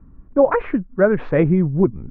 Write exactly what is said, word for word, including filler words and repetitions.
No, I should rather say he wouldn't.